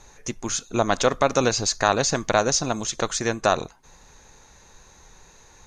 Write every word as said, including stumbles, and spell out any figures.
tipus la major part de les escales emprades en la música occidental.